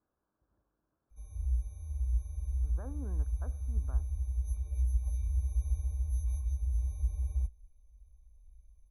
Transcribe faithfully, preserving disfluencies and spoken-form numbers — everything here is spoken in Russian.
Взаимно, спасибо.